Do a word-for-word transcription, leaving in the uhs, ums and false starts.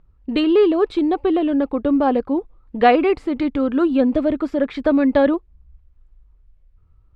ఢిల్లీలో చిన్న పిల్లలున్న కుటుంబాలకు గైడెడ్ సిటీ టూర్లు ఎంతవరకు సురక్షితం అంటారు?